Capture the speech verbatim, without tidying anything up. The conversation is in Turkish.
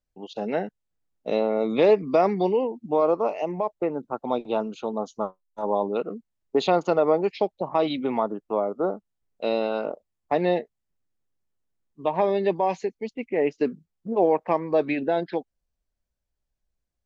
bu sene. Ee, ve ben bunu bu arada Mbappe'nin takıma gelmiş olmasına bağlıyorum. Geçen sene bence çok daha iyi bir Madrid vardı. Ee, hani daha önce bahsetmiştik ya işte bir ortamda birden çok